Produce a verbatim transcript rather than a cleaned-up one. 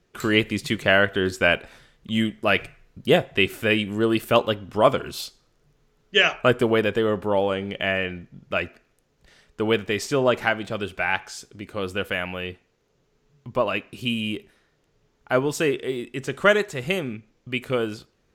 create these two characters that you like. Yeah, they they really felt like brothers. Yeah, like the way that they were brawling and like the way that they still like have each other's backs because they're family. But like he, I will say it's a credit to him because